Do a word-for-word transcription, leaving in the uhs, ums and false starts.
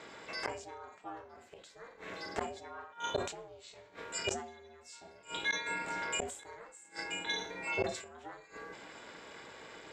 Powiedziała polemorficzne, powiedziała uczenie się wzajemnie od siebie. Więc teraz być może